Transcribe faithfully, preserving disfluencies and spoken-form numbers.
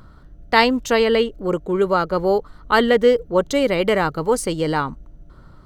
Time ட்ரையலை ஒரு குழுவாகவோ அல்லது ஒற்றை ரைடராகவோ செய்யலாம்.